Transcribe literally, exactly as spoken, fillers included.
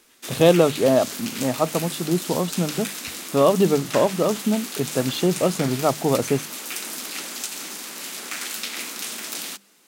تخيل لو يعني يعني حتى ماتش باريس وارسنال ده، في ارض في ارض ارسنال انت مش شايف ارسنال بتلعب كوره اساسا.